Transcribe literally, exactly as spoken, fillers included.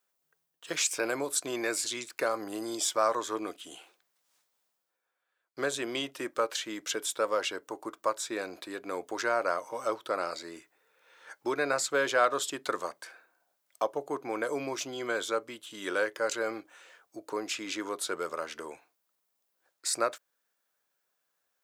Těžce nemocný nezřídka mění svá rozhodnutí. Mezi mýty patří představa, že pokud pacient jednou požádá o eutanázii, bude na své žádosti trvat a pokud mu neumožníme zabití lékařem, ukončí život sebevraždou. Snad